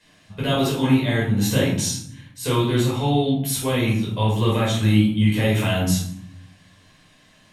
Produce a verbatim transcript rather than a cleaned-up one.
but that was only aired in the States. So there's a whole swathe of Love Actually U K fans